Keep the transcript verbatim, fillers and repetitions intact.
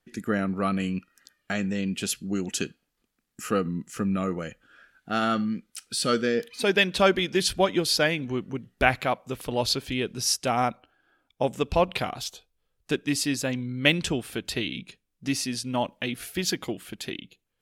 hit the ground running and then just wilted from from nowhere. Um, so there. So then, Toby, this what you're saying would, would back up the philosophy at the start of the podcast, that this is a mental fatigue. This is not a physical fatigue.